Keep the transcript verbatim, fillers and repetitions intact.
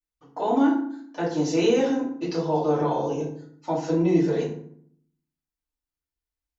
foarkomme dat jins eagen út de holle rôlje fan fernuvering.